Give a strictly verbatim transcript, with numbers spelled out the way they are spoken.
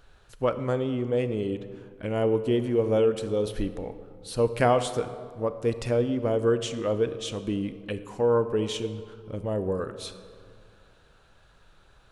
what money you may need, and I will give you a letter to those people, so couched that what they tell you by virtue of it shall be a corroboration of my words.